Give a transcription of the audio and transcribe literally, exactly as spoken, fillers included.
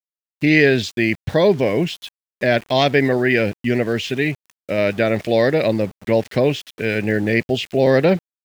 He is the provost at Ave Maria University uh, down in Florida on the Gulf Coast uh, near Naples, Florida.